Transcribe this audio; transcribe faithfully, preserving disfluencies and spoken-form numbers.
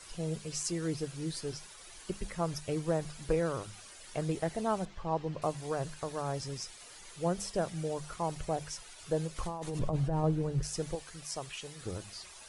obtain a series of uses, it becomes a rent bearer, and the economic problem of rent arises, one step more complex than the problem of valuing simple consumption goods.